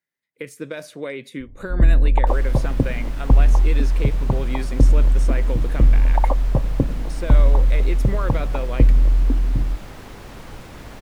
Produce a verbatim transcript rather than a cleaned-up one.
it's the best way to permanently get rid of something unless it is capable of using Slip the Cycle to come back. So it's more about the, like,